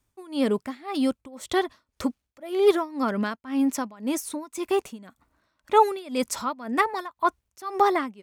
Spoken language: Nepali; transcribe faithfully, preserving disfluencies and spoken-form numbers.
उनीहरूकहाँ यो टोस्टर थुप्रै रङहरूमा पाइन्छ भन्ने सोचेकै थिइनँ र उनीहरूले छ भन्दा मलाई अचम्भ लाग्यो।